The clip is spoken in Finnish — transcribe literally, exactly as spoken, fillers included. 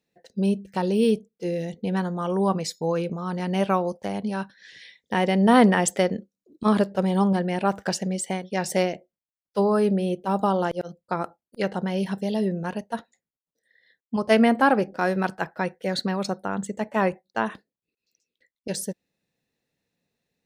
mitkä liittyy nimenomaan luomisvoimaan ja nerouteen ja näiden näennäisten mahdottomien ongelmien ratkaisemiseen, ja se toimii tavalla, joka, jota me ei ihan vielä ymmärretä. Mutta ei meidän tarvitsekaan ymmärtää kaikkea, jos me osataan sitä käyttää. Jos se